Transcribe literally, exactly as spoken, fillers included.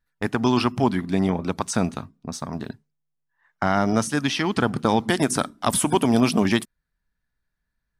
Это был уже подвиг для него, для пациента, на самом деле. А на следующее утро, это была пятница, а в субботу мне нужно уезжать.